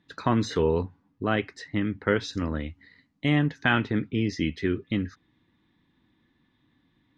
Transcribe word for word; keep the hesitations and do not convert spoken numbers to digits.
consul liked him personally and found him easy to influence.